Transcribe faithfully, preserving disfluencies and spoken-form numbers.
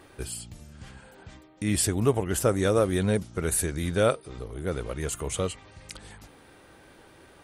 Y segundo, porque esta diada viene precedida, oiga, de varias cosas.